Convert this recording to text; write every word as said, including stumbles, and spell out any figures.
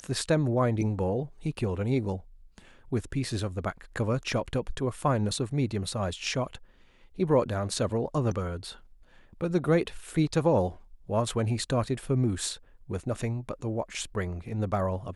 the stem winding ball, he killed an eagle. With pieces of the back cover chopped up to a fineness of medium-sized shot, he brought down several other birds. But the great feat of all was when he started for moose, with nothing but the watch spring in the barrel of